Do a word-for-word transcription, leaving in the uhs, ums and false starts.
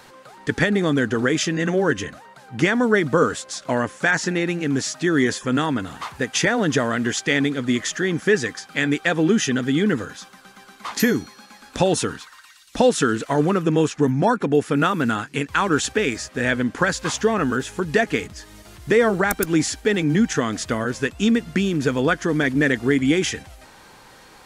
depending on their duration and origin. Gamma-ray bursts are a fascinating and mysterious phenomenon that challenge our understanding of the extreme physics and the evolution of the universe. two. Pulsars. Pulsars are one of the most remarkable phenomena in outer space that have impressed astronomers for decades. They are rapidly spinning neutron stars that emit beams of electromagnetic radiation.